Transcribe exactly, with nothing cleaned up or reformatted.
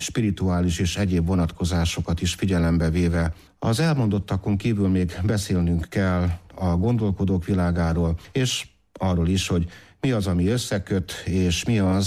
spirituális és egyéb vonatkozásokat is figyelembe véve. Az elmondottakon kívül még beszélnünk kell a gondolkodók világáról, és arról is, hogy mi az, ami összeköt, és mi az,